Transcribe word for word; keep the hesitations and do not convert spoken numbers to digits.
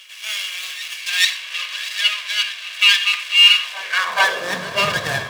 Time up, uh,